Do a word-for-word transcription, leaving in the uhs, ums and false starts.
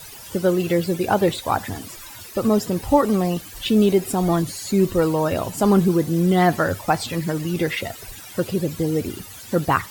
to the leaders of the other squadrons. But most importantly, she needed someone super loyal, someone who would never question her leadership, her capability, her background.